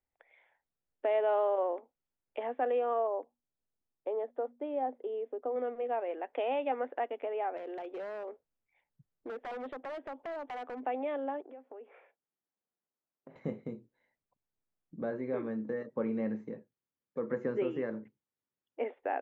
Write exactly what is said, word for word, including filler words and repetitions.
Pero ella salió en estos días y fui con una amiga a verla, que ella más la que quería verla. Yo no estaba mucho por eso, pero para acompañarla yo fui. Básicamente por inercia, por presión Sí, social. exacto.